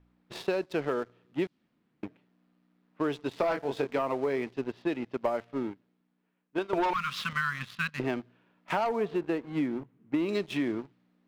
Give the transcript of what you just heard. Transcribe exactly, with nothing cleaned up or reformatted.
said to her, "Give me drink," for his disciples had gone away into the city to buy food. Then the woman of Samaria said to him, "How is it that you, being a Jew,